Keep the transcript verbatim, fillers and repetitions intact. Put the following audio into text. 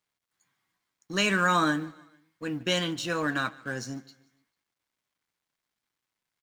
Later on, when Ben and Joe are not present.